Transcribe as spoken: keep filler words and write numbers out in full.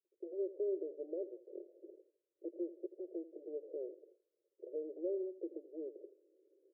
To be afraid of the magistrate, it is simply to be afraid. There is no secret word.